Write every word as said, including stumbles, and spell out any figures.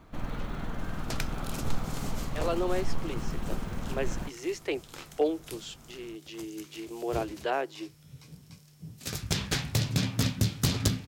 Ela não é explícita, mas existem pontos de, de, de moralidade